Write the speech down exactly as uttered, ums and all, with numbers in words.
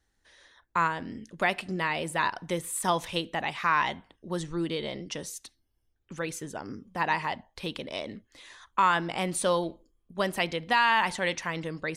um, recognize that this self-hate that I had was rooted in just racism that I had taken in. Um, and so once I did that, I started trying to embrace